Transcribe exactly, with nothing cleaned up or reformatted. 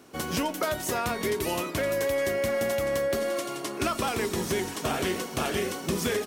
Jou pep sa révolté. La balle bousée, balle, balle bousée.